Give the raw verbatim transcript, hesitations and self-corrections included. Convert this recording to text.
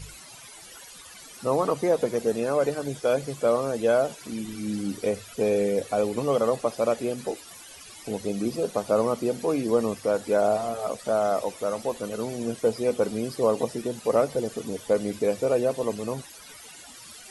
No, bueno, fíjate que tenía varias amistades que estaban allá y este, algunos lograron pasar a tiempo, como quien dice, pasaron a tiempo y bueno, o sea, ya, o sea, optaron por tener una especie de permiso o algo así temporal que les permi- permitiera estar allá por lo menos